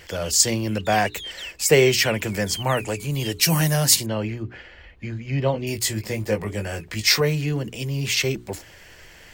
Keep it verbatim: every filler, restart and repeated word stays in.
uh, singing in the back stage, trying to convince Mark, like, you need to join us. You know, you you you don't need to think that we're going to betray you in any shape or